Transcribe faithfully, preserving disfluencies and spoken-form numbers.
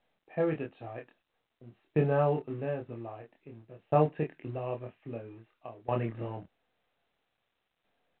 peridotite, and spinel laserite in basaltic lava flows are one example.